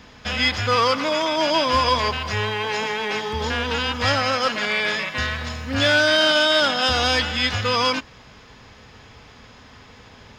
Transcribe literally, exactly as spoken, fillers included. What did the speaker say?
Γειτονόπουλα με μια γειτονιά.